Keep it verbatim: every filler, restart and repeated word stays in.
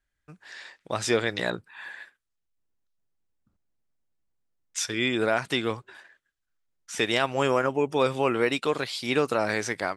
Ha sido genial. Sí, drástico. Sería muy bueno porque podés volver y corregir otra vez ese cambio.